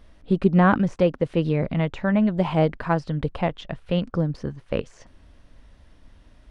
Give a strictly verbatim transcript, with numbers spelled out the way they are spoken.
He could not mistake the figure, and a turning of the head caused him to catch a faint glimpse of the face.